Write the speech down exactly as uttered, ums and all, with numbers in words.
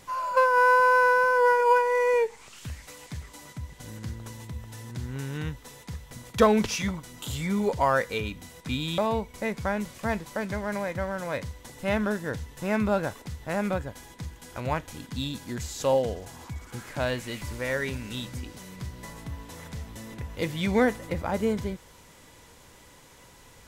Don't you, you are a bee. Oh, hey, friend, friend, friend, don't run away, don't run away. Hamburger, hamburger, hamburger. I want to eat your soul because it's very meaty. If you weren't, if I didn't think